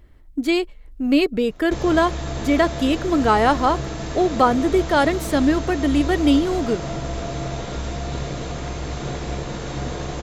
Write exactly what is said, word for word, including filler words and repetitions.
जे में बेकर कोला जेह्ड़ा केक मंगाया हा ओह् बंद दे कारण समें उप्पर डलीवर नेईं होग।